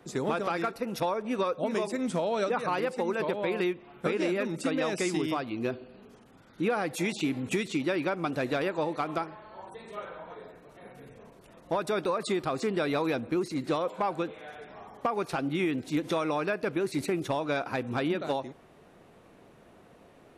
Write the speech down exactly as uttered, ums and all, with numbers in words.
唔係大家清楚呢個，我未清楚。有啲下一步咧就俾你俾你一就有機會發言嘅。而家係主持唔主持啫。而家問題就係一個好簡單。我再讀一次，頭先就有人表示咗，包括包括陳議員在內咧，都表示清楚嘅，係唔係一個？